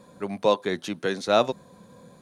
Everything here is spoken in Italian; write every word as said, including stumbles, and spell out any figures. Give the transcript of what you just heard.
un po' che ci pensavo.